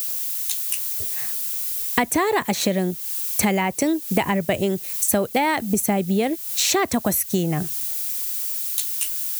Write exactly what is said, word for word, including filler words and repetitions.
A tara ashirin, talatin da arba'in sau ɗaya bisa biyar sha takwas kenan.